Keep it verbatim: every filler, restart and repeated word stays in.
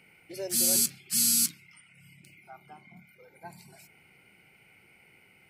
Bisa teman.